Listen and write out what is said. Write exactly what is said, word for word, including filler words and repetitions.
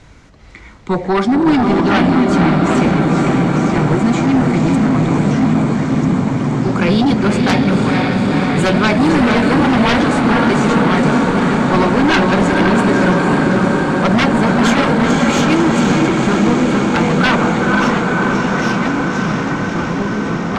По кожному індивідуальній оцінці для визначення механізму оточення. В Україні достатньо води. За два дні мобілізовано майже сорок тисяч громадян, половина резервістів перебуває. Однак захищати батьківщину – це не тільки обов'язок, а й право.